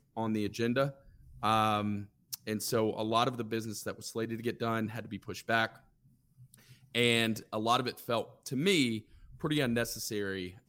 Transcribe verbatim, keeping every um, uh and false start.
on the agenda. Um, and so a lot of the business that was slated to get done had to be pushed back. And a lot of it felt, to me, pretty unnecessary